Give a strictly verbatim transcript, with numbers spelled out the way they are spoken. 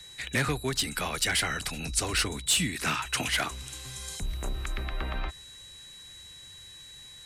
联合国警告加沙儿童遭受巨大创伤。